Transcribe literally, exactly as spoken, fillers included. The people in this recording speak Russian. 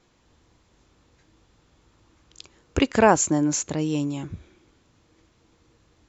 прекрасное настроение